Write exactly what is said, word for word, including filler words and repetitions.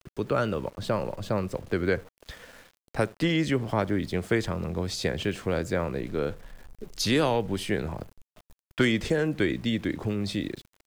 不断的往上往上走，对不对？他第一句话就已经非常能够显示出来这样的一个桀骜不驯哈，怼天怼地怼空气，